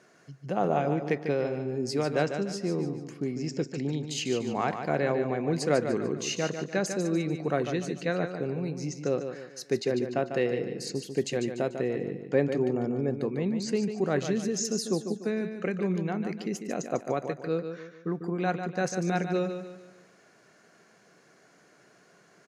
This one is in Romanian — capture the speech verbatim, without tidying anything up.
Da, da, uite că în ziua de astăzi există clinici mari care au mai mulți radiologi și ar putea să îi încurajeze, chiar dacă nu există specialitate, subspecialitate pentru un anumit domeniu, să îi încurajeze să se ocupe predominant de chestia asta. Poate că lucrurile ar putea să meargă